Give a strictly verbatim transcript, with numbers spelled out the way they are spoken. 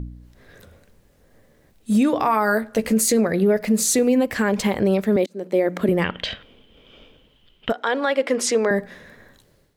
You are the consumer. You are consuming the content and the information that they are putting out. But unlike a consumer